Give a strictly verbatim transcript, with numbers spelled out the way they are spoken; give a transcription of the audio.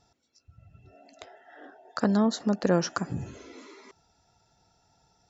канал смотрешка